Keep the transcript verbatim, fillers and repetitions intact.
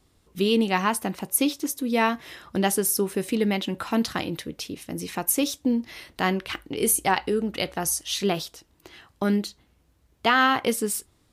weniger hast, dann verzichtest du ja, und das ist so für viele Menschen kontraintuitiv. Wenn sie verzichten, dann kann, ist ja irgendetwas schlecht. Und da ist es